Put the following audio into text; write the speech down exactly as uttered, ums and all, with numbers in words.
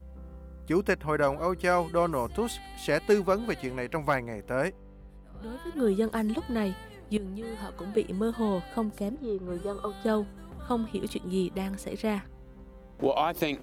Chủ tịch Hội đồng Âu Châu Donald Tusk sẽ tư vấn về chuyện này trong vài ngày tới. Đối với người dân Anh lúc này, dường như họ cũng bị mơ hồ không kém gì người dân Âu Châu, không hiểu chuyện gì đang xảy ra. Well, I think